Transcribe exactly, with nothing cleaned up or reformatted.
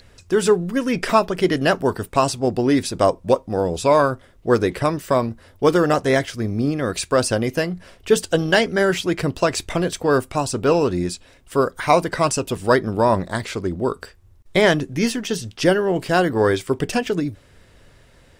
There's a really complicated network of possible beliefs about what morals are, where they come from, whether or not they actually mean or express anything, just a nightmarishly complex Punnett square of possibilities for how the concepts of right and wrong actually work. And these are just general categories for potentially